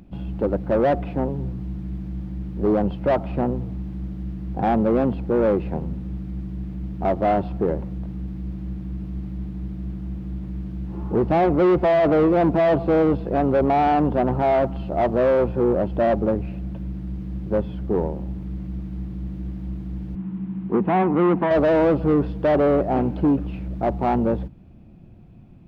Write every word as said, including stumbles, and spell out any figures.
to the correction, the instruction, and the inspiration of thy Spirit. We thank thee for the impulses in the minds and hearts of those who established this school. We thank thee for those who study and teach upon this